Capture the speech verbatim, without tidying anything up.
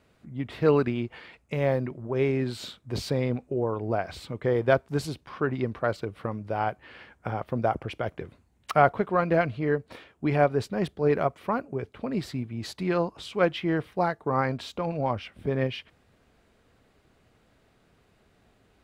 utility and weighs the same or less. Okay, that this is pretty impressive from that uh, from that perspective. Uh, quick rundown here. We have this nice blade up front with twenty C V steel, swedge here, flat grind, stonewash finish.